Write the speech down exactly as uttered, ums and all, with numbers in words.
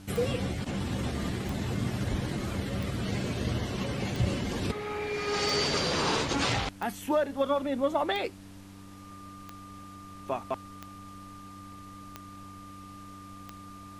I swear it was not me, it was not me! Fuck.